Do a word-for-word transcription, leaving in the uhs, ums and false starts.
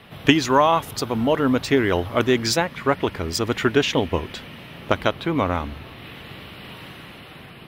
These rafts of a modern material are the exact replicas of a traditional boat, the katamaran.